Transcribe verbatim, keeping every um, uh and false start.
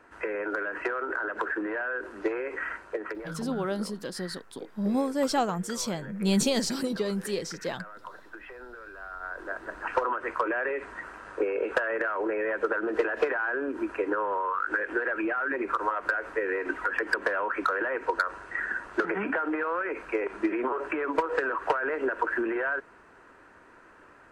en relación a la posibilidad de enseñar。这是我认识的射手座哦，在校长之前年轻的时候，你觉得你自己也是这样？ Esta era una idea totalmente lateral y que no, no, no era viable ni formaba parte del proyecto pedagógico de la época. Lo que sí cambió es que vivimos tiempos en los cuales la posibilidad